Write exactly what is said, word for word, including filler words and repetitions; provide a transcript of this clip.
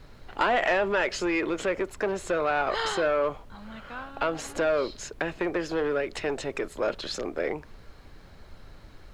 I am actually. It looks like it's gonna sell out, so oh my god, I'm stoked. I think there's maybe like ten tickets left or something.